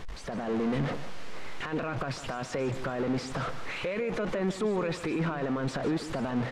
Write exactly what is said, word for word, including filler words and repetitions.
ystävällinen. Hän rakastaa seikkailemista, eritoten suuresti ihailemansa ystävän